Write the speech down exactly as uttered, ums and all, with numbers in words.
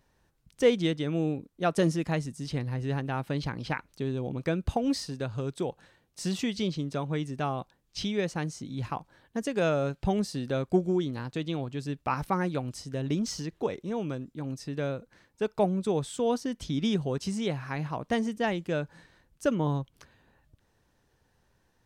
这一集的节目要正式开始之前，还是和大家分享一下，就是我们跟烹食的合作持续进行中，会一直到七月三十一号。那这个烹食的咕咕饮啊，最近我就是把它放在泳池的零食柜，因为我们泳池的这工作说是体力活，其实也还好，但是在一个这么